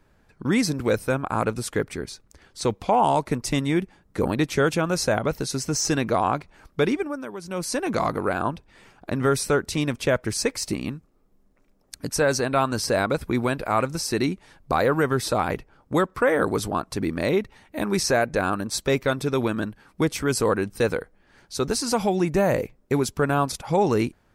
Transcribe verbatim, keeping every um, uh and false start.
reasoned with them out of the Scriptures. So Paul continued going to church on the Sabbath. This was the synagogue. But even when there was no synagogue around, in verse thirteen of chapter sixteen, it says, "And on the Sabbath we went out of the city by a riverside, where prayer was wont to be made, and we sat down and spake unto the women which resorted thither." So this is a holy day. It was pronounced holy